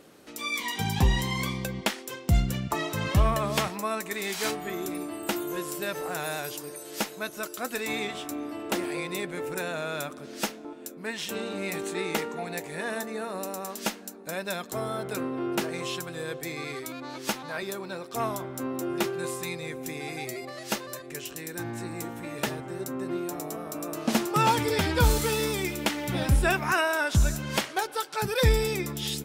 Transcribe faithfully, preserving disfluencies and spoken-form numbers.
آه مالقري قلبي بزاف عاشقك، ما تقدريش طيحيني بفراقك. من جيتي كونك هانية أنا قادر نعيش بلا بيك، نعيا ونلقى اللي تنسيني فيك، مكاش غير انتي في هاد الدنيا. مالقري قلبي بزاف عاشقك، ما تقدريش